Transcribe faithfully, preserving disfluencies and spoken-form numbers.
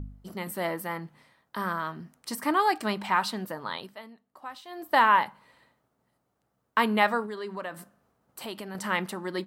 weaknesses and um, just kind of like my passions in life, and questions that I never really would have taken the time to really